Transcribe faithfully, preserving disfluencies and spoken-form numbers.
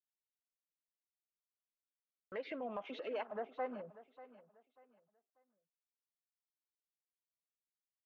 ماشي، ما هو ما فيش اي احداث ثانيه.